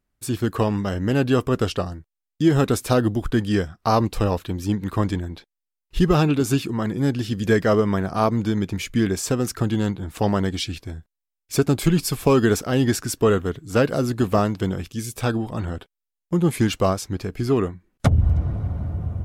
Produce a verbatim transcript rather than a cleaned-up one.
Herzlich willkommen bei Männer, die auf Bretter starren. Ihr hört das Tagebuch der Gier, Abenteuer auf dem siebten Kontinent. Hierbei handelt es sich um eine inhaltliche Wiedergabe meiner Abende mit dem Spiel des Seventh Continent in Form einer Geschichte. Es hat natürlich zur Folge, dass einiges gespoilert wird, seid also gewarnt, wenn ihr euch dieses Tagebuch anhört. Und nun viel Spaß mit der Episode.